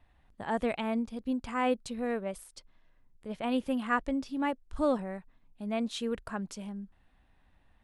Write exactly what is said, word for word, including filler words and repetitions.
The other end had been tied to her wrist, that if anything happened he might pull her, and then she would come to him.